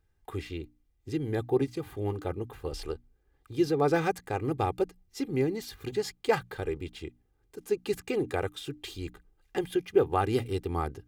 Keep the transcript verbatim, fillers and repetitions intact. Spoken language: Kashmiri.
خوشی ز مےٚ کوٚرُے ژےٚ فون کرنک فیصلہٕ، یہ وضاحت کرنہٕ باپتھ ز میٲنس فرجس کیٛاہ خرٲبی چھےٚ تہٕ ژٕ کتھ کٔنۍ کرکھ سُہ ٹھیک۔ امہ سۭتۍ چھ مےٚ واریاہ اعتماد۔